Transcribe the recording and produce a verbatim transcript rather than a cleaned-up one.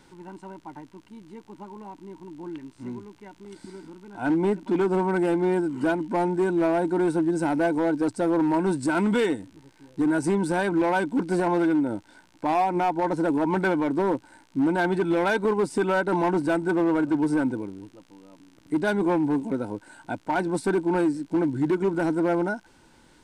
বিধানসভায় পাঠায়, তো কি যে কথাগুলো আপনি এখন বললেন সেগুলো কি আপনি তুলে ধরবেন? আমি তুলে ধরবো না, আমি জান প্রাণ দিয়ে লড়াই করে সব জিনিস আদায় করার চেষ্টা করব। মানুষ জানবে যে নাসিম সাহেব লড়াই করতেছে আমাদের জন্য, পাওয়া না পাওয়াটা সেটা গভর্নমেন্টের ব্যাপার। তো মানে আমি যে লড়াই করবো সেই লড়াইটা মানুষ জানতে পারবে, বাড়িতে বসে জানতে পারবে, এটা আমি করে দেখাবো। আর পাঁচ বছরে কোনো কোনো ভিডিও ক্লিপ দেখাতে পারবে না,